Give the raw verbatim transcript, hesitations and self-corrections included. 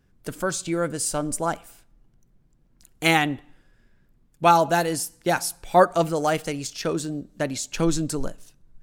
the first year of his son's life. And while that is, yes, part of the life that he's chosen, that he's chosen to live,